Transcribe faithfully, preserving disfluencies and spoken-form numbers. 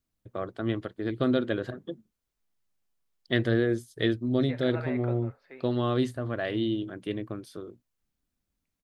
Ecuador también, porque es el cóndor de los Alpes. Entonces es bonito Sierra ver Leona de cómo, Cóndor, sí. cómo avista por ahí, mantiene con su,